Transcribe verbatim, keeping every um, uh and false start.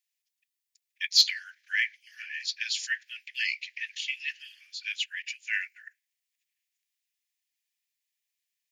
It starred Greg Wise as Franklin Blake and Keely Hawes as Rachel Farrander.